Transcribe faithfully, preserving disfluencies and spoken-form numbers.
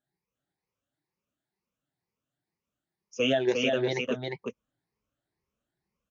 Sí, algo así también, también escuché.